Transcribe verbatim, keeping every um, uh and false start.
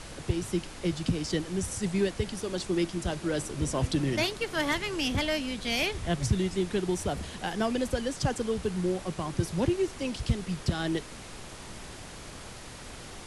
basic education. Missus Siviwe, thank you so much for making time for us this afternoon. Thank you for having me. Hello, U J. Absolutely incredible stuff. Uh, now, Minister, let's chat a little bit more about this. What do you think can be done